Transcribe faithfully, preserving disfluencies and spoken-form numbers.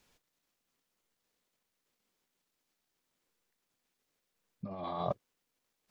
まあ、